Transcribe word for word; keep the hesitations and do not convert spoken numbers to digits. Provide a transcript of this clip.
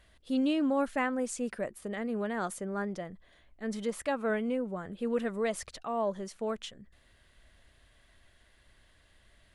He knew more family secrets than anyone else in London, and to discover a new one he would have risked all his fortune.